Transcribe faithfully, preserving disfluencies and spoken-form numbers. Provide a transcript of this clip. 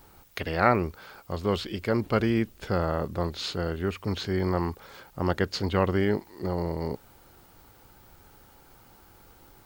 creant els dos, i que han parit, eh, doncs, eh, just coincidint amb, amb aquest Sant Jordi, eh,